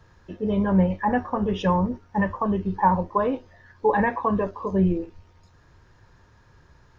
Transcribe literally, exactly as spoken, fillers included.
il est nommé anaconda jaune, anaconda du Paraguay ou anaconda curieux.